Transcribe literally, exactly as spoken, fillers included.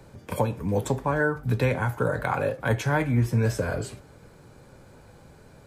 point multiplier the day after I got it. I tried using this as